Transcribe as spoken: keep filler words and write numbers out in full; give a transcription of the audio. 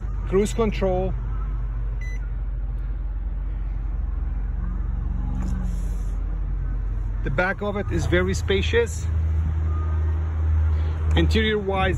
cruise control, the back of it is very spacious. Interior wise,